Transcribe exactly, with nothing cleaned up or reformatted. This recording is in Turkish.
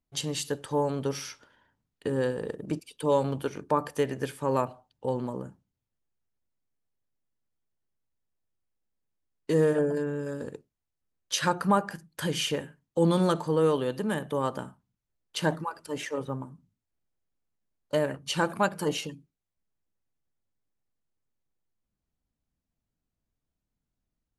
için işte tohumdur, e, bitki tohumudur, bakteridir falan olmalı. Ee, Çakmak taşı. Onunla kolay oluyor değil mi doğada? Çakmak taşı o zaman. Evet, çakmak taşı.